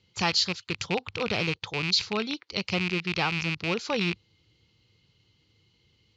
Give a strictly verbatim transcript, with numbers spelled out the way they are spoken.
Zeitschrift gedruckt oder elektronisch vorliegt, erkennen wir wieder am Symbol vor jedem